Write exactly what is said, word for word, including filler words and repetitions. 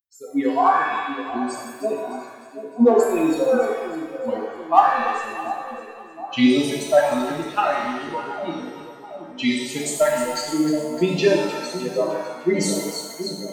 So that we arrive at do some things. And those things are obvious. Jesus expects us to be kind to other people. Jesus expects us to be generous to give up resources.